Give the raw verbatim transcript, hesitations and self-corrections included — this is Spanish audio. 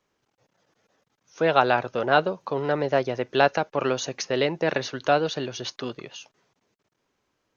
Fue galardonado con una medalla de plata por los excelentes resultados en los estudios.